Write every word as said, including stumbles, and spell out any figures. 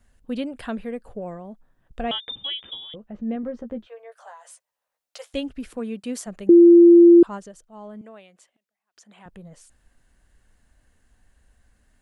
We didn't come here to quarrel, but I implore you, as members of the junior class, to think before you do something that cause us all annoyance and perhaps unhappiness.